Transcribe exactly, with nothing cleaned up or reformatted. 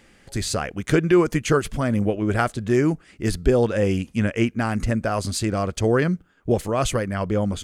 Site. We couldn't do it through church planning. What we would have to do is build a, you know, eight, nine, ten thousand seat auditorium. Well, for us right now, it'd be almost